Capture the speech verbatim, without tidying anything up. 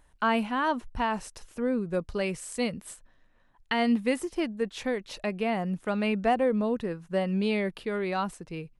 I have passed through the place since, and visited the church again from a better motive than mere curiosity.